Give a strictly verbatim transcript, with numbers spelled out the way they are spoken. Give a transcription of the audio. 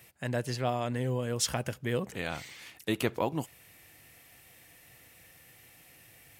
En dat is wel een heel, heel schattig beeld. Ja, ik heb ook nog